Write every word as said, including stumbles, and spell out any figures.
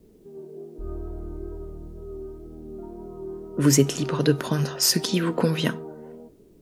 Vous êtes libre de prendre ce qui vous convient